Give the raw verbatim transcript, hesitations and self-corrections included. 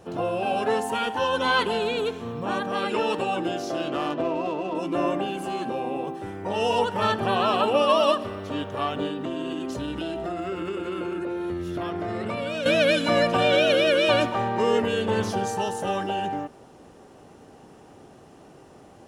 通る瀬戸なりまたよどみしなのの水のお方を北に導く百里行き海にし注ぎ